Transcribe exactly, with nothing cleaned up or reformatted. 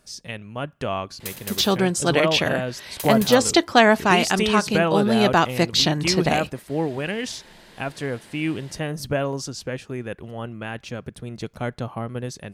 and Mud Dogs making a children's literature. Well and just to clarify, I'm talking only about fiction we do today. Have the four winners after a few intense battles, especially that one matchup between Jakarta Harmonist and